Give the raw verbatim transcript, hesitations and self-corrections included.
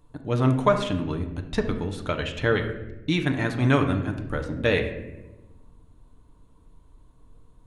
was unquestionably a typical Scottish Terrier, even as we know them at the present day.